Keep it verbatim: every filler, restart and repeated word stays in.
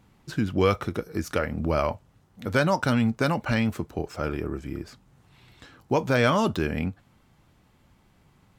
whose work is going well, they're not going, they're not paying for portfolio reviews. What they are doing